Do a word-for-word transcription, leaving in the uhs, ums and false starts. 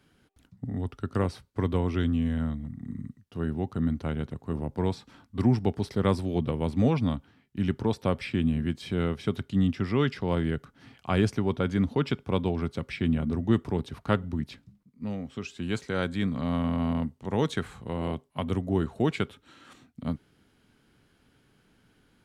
Вот как раз в продолжении твоего комментария такой вопрос. Дружба после развода возможно или просто общение? Ведь э, все-таки не чужой человек. А если вот один хочет продолжить общение, а другой против, как быть? Ну, слушайте, если один э, против, э, а другой хочет, э,